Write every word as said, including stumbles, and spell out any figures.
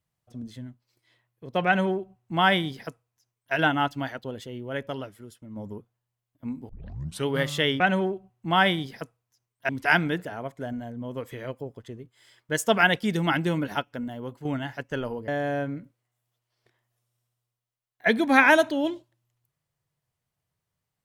مدري شنو. وطبعا هو ما يحط اعلانات، ما يحط ولا شيء ولا يطلع فلوس من الموضوع، مسوي هالشيء. طبعا هو ما يحط متعمد، عرفت، لان الموضوع فيه حقوق وكذي. بس طبعا اكيد هم عندهم الحق انه يوقفونه حتى لو هو. عقبها على طول